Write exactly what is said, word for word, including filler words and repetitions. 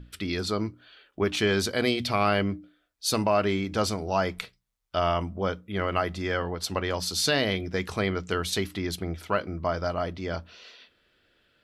fiftyism, which is anytime somebody doesn't like um, what, you know, an idea or what somebody else is saying, they claim that their safety is being threatened by that idea.